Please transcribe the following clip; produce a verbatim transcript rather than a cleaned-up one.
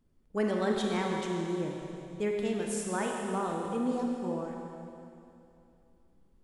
When the luncheon hour drew near, there came a slight lull in the uproar.